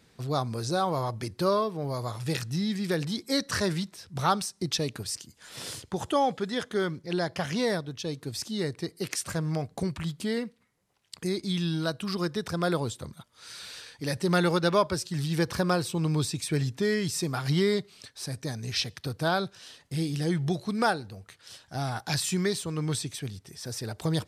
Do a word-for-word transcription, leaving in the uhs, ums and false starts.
On va voir Mozart, on va voir Beethoven, on va voir Verdi, Vivaldi et très vite Brahms et Tchaïkovski. Pourtant, on peut dire que la carrière de Tchaïkovski a été extrêmement compliquée et il a toujours été très malheureux, cet homme-là. Il a été malheureux d'abord parce qu'il vivait très mal son homosexualité, il s'est marié, ça a été un échec total et il a eu beaucoup de mal donc à assumer son homosexualité. Ça, c'est la première